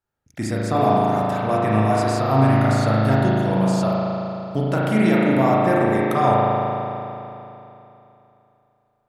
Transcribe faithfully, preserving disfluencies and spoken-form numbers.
Enttiset salamurhat latinalaisessa Amerikassa ja Tukholmassa, mutta kirja kuvaa terrorin kautta.